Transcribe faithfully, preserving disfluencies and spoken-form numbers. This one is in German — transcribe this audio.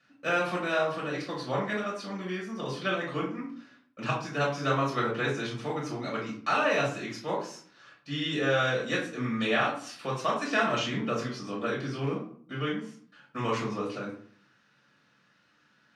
Äh, von der von der Xbox One-Generation gewesen, so aus vielerlei Gründen und habe sie habe sie damals bei der PlayStation vorgezogen, aber die allererste Xbox, die, äh, jetzt im März vor zwanzig Jahren erschien, dazu gibt's 'ne Sonderepisode übrigens, nur mal schon so als kleinen